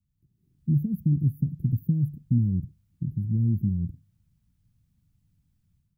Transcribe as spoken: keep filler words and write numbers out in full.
And the first one is set to the first mode, which is wave mode.